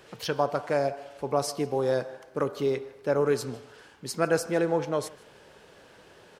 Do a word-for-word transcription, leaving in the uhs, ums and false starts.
a třeba také v oblasti boje proti terorismu. My jsme dnes měli možnost